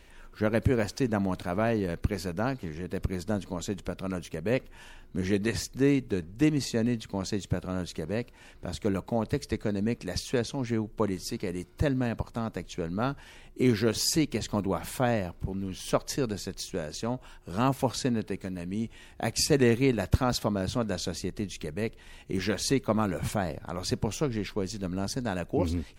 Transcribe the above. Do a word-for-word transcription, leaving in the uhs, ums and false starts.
J'aurais pu rester dans mon travail précédent, que j'étais président du Conseil du patronat du Québec, mais j'ai décidé de démissionner du Conseil du patronat du Québec parce que le contexte économique, la situation géopolitique, elle est tellement importante actuellement et je sais qu'est-ce qu'on doit faire pour nous sortir de cette situation, renforcer notre économie, accélérer la transformation de la société du Québec et je sais comment le faire. Alors, c'est pour ça que j'ai choisi de me lancer dans la course. Mm-hmm.